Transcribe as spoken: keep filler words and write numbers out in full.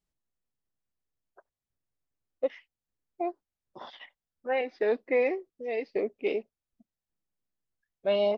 ماشي اوكي، ماشي اوكي. ماشي.